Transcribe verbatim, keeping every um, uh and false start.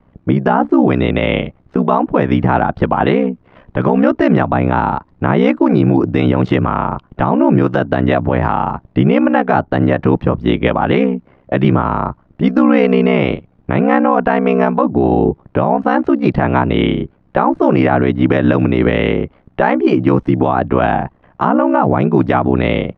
မိသားစုဝင်တွေနဲ့စုပေါင်းဖွဲ့စည်းထားတာဖြစ်ပါတယ်။ဒဂုံမြို့သစ်မြောက်ပိုင်းကနာရေးကူညီမှုအသင်းရုံးရှိမှာဒေါင်းတို့မျိုးသက်တန်ကြပ်ပွဲဟာဒီနေ့မနက်ကတန်ကြပ်ထိုးဖျော်ဖြေခဲ့ပါတယ်။အဲ့ဒီမှာပြည်သူတွေအနေနဲ့နိုင်ငံတော်အတိုင်ပင်ခံပုဂ္ဂိုလ်ဒေါအောင်ဆန်းစုကြည်ထံကနေတောင်းဆိုနေတာတွေကြီးပဲလုံးမနေပဲတိုင်းပြည်အကျိုးစီးပွားအတွက်အားလုံးကဝိုင်းကူကြဖို့နဲ့